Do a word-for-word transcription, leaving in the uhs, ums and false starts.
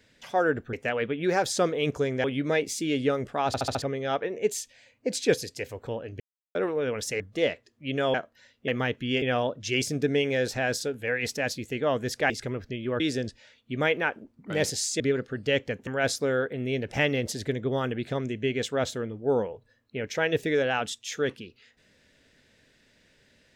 It's harder to predict that way, but you have some inkling that you might see a young prospect coming up, and it's it's just as difficult. And I don't really want to say predict. You know, it might be, you know, Jason Dominguez has some various stats. You think, oh, this guy, he's coming up with New York reasons. You might not right. necessarily be able to predict that the wrestler in the independents is going to go on to become the biggest wrestler in the world. You know, trying to figure that out is tricky.